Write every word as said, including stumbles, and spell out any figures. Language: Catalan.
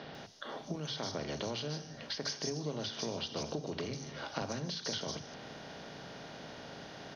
Una saba lletosa s'extreu de les flors del cocoter abans que s'obrin.